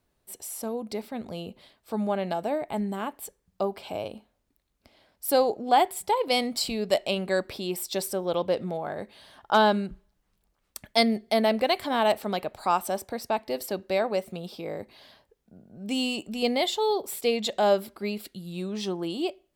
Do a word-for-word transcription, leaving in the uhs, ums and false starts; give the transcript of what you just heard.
so differently from one another, and that's okay. So let's dive into the anger piece just a little bit more. Um, and, and I'm going to come at it from like a process perspective. So bear with me here. The, the initial stage of grief usually